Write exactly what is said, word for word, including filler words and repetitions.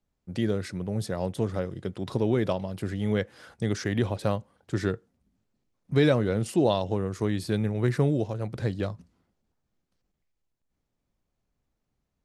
地的什么东西，然后做出来有一个独特的味道嘛，就是因为那个水里好像就是微量元素啊，或者说一些那种微生物好像不太一样。